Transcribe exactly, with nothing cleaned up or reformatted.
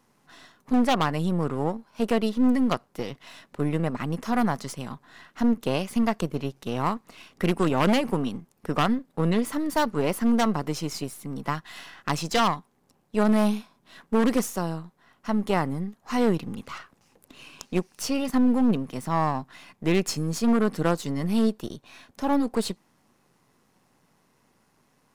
혼자만의 힘으로 해결이 힘든 것들 볼륨에 많이 털어놔주세요. 함께 생각해 드릴게요. 그리고 연애 고민, 그건 오늘 삼, 사 부에 상담 받으실 수 있습니다. 아시죠? 연애 모르겠어요. 함께하는 화요일입니다. 육칠삼공님께서 늘 진심으로 들어주는 헤이디, 털어놓고 싶